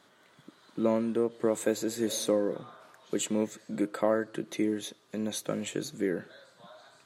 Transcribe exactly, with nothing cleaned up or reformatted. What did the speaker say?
Londo professes his sorrow, which moves G'Kar to tears and astonishes Vir.